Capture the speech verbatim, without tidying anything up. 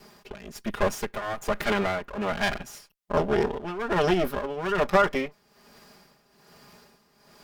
place because the gods are kind of like on our ass. Or we, we're gonna leave, or we're gonna party.